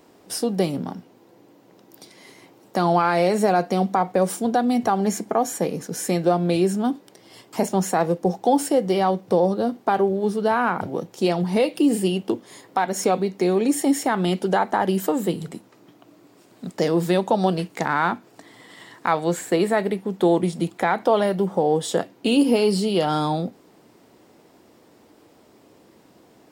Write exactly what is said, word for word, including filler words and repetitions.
sudema. Então, a AES ela tem um papel fundamental nesse processo, sendo a mesma responsável por conceder a outorga para o uso da água, que é um requisito para se obter o licenciamento da tarifa verde. Então, eu venho comunicar a vocês, agricultores de Catolé do Rocha e região,